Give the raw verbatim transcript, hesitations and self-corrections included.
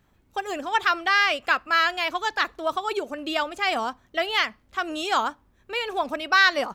คนอื่นเขาก็ทำได้กลับมาไงเขาก็กักตัวเขาก็อยู่คนเดียวไม่ใช่เหรอแล้วเนี่ยทำงี้เหรอไม่เป็นห่วงคนในบ้านเลยเหรอ